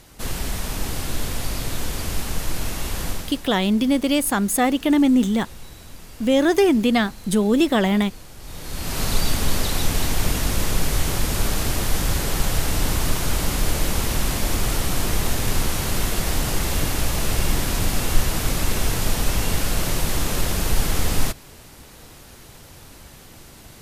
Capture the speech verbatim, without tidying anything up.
ക്ലയന്റിനെതിരെ സംസാരിക്കണമെന്നില്ല. വെറുതെ എന്തിനാ ജോലി കളയണേ?